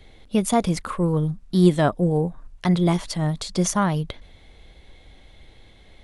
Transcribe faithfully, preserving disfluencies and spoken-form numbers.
He had said his cruel either or and left her to decide.